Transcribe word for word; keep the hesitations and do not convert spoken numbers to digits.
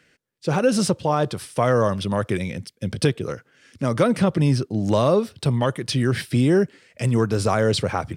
So how does this apply to firearms marketing in, in particular? Now, gun companies love to market to your fear and your desires for happiness.